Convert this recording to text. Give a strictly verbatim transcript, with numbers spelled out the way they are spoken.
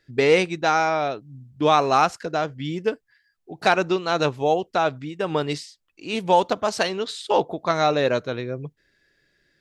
Berg da, do Alasca da vida. O cara do nada volta à vida, mano, e, e volta pra sair no soco com a galera, tá ligado?